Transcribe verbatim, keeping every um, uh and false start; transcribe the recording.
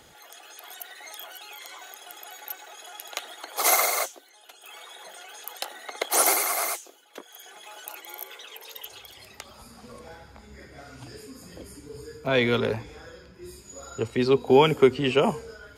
Aí, galera, já fiz o cônico aqui já.